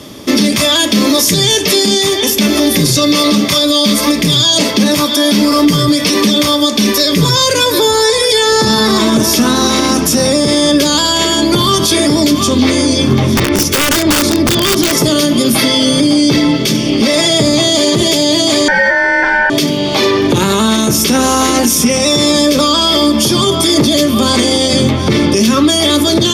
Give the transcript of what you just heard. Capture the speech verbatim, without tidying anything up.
Está confuso, no lo puedo explicar, pero te juro, mami, que te lo amo, a ti te va a revolver. Pásate la noche junto a mí, estaremos juntos hasta el fin, yeah. Hasta el cielo yo te llevaré, déjame adueñar.